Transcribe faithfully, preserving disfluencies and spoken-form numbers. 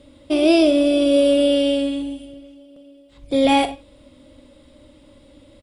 لا